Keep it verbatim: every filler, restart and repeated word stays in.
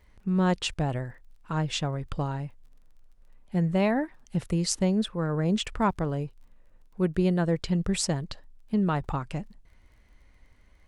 Much better, I shall reply. And there, if these things were arranged properly, would be another ten percent in my pocket.